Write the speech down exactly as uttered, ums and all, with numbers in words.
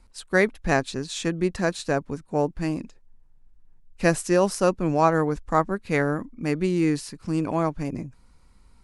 Scraped patches should be touched up with cold paint. Castile soap and water with proper care may be used to clean oil painting.